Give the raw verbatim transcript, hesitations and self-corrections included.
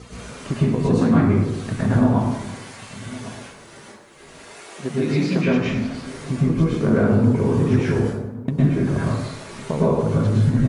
Keep also my view and all. These conjunctions, he pushed around the door of the shore and entered the house, followed by his